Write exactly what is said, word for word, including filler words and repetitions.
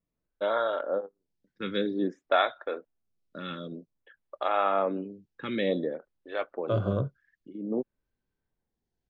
Ah, ah, através de estacas, ah, a camélia japônica. Aham. E no